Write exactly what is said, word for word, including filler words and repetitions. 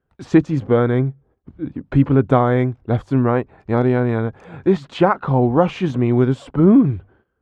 cities burning, people are dying left and right, yada yada yada. This jackhole rushes me with a spoon.